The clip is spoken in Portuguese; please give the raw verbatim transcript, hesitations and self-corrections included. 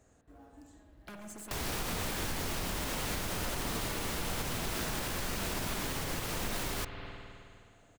É necessário.